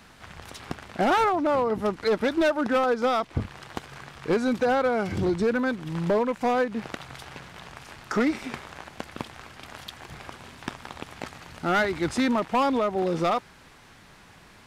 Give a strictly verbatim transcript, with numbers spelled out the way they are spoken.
And I don't know if, if it never dries up, isn't that a legitimate bona fide creek? Alright, you can see my pond level is up.